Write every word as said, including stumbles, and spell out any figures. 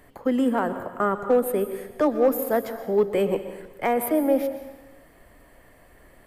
खुली आँखों से तो वो सच होते हैं। ऐसे में